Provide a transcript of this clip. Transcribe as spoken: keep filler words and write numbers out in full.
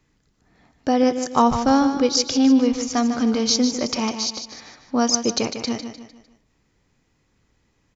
But its offer, which came with some conditions attached, was rejected.